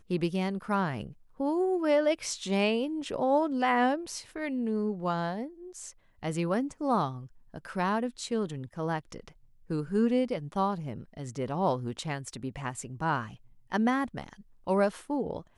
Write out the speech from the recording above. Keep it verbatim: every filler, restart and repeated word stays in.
He began crying. "Who will exchange old lamps for new ones?" As he went along, a crowd of children collected, who hooted and thought him, as did all who chanced to be passing by, a madman or a fool,